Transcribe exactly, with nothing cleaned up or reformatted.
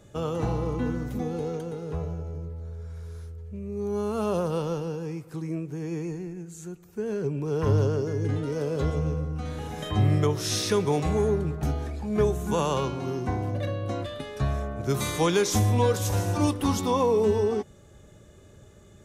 Ai, que lindeza tamanha, meu chão, meu monte, meu vale, de folhas, flores, frutos dois.